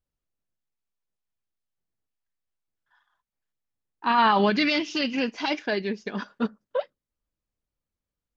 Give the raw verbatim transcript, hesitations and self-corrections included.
啊，我这边是就是猜出来就行。